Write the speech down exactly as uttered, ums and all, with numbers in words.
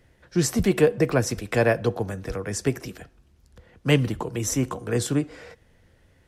justifică declasificarea documentelor respective. Membrii Comisiei Congresului